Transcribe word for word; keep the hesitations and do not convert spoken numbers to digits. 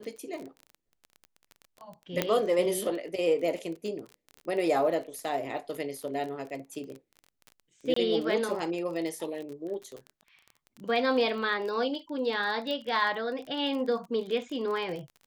de chilenos. Okay, Perdón, de, Venezuela, de, de argentinos. Bueno, y ahora tú sabes, hartos venezolanos acá en Chile. Sí, Yo tengo bueno. muchos amigos venezolanos, muchos. Bueno, mi hermano y mi cuñada llegaron en dos mil diecinueve.